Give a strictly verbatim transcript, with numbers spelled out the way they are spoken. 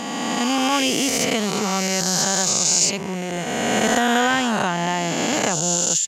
moni sekunnille. Että emme lainkaan näe, mitä muutos